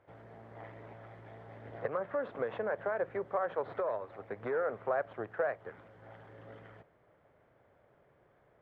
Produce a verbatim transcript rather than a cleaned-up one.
In my first mission, I tried a few partial stalls with the gear and flaps retracted.